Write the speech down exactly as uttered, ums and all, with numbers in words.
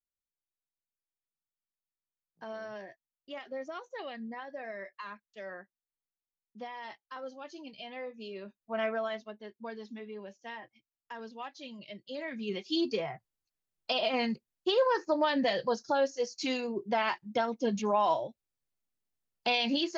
Okay. Uh, yeah, there's also another actor that I was watching an interview when I realized what the where this movie was set. I was watching an interview that he did, and he was the one that was closest to that Delta drawl. And he said